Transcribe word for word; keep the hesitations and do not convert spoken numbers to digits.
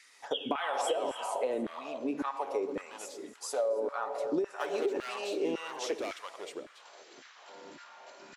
by ourselves, and we, we complicate things. So, um, Liz, are you going to be in Chicago?